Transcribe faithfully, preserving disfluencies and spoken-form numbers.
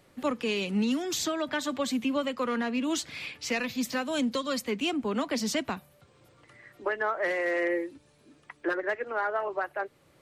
Porque ni un solo caso positivo de coronavirus se ha registrado en todo este tiempo, ¿no? Que se sepa. Bueno, eh, la verdad que nos ha dado bastante